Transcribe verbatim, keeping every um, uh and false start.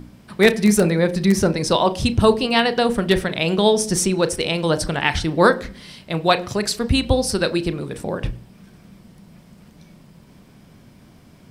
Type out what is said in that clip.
We have to do something, we have to do something. So I'll keep poking at it though from different angles to see what's the angle that's gonna actually work and what clicks for people so that we can move it forward.